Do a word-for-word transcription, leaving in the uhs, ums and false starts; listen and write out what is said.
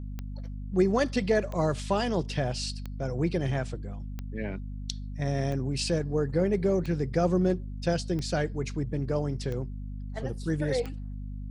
we went to get our final test about a week and a half ago. Yeah. And we said, we're going to go to the government testing site, which we've been going to and for the previous. Free.